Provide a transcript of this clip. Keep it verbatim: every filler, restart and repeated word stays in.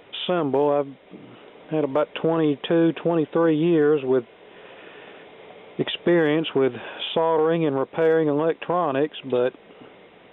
symbol. I've had about twenty-two, twenty-three years with experience with soldering and repairing electronics, but